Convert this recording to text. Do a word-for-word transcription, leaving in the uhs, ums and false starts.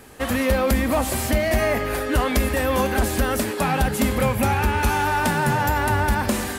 Entre eu e você, não me deu outra chance para te provar.